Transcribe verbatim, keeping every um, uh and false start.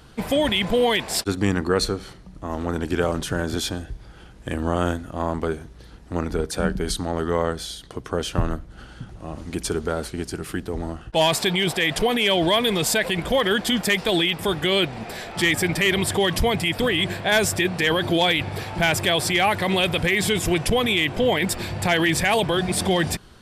forty points. Just being aggressive, um, wanted to get out in transition and run, um, but wanted to attack their smaller guards, put pressure on them, um, get to the basket, get to the free throw line. Boston used a twenty oh run in the second quarter to take the lead for good. Jason Tatum scored twenty-three, as did Derek White. Pascal Siakam led the Pacers with twenty-eight points. Tyrese Halliburton scored